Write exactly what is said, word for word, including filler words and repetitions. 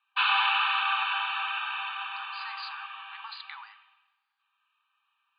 Don't say so. We must go in.